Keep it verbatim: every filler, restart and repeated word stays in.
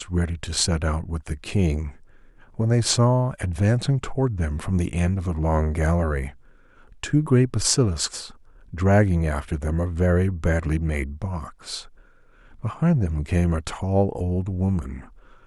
ready to set out with the king, when they saw, advancing toward them from the end of the long gallery, two great basilisks, dragging after them a very badly made box. Behind them came a tall old woman,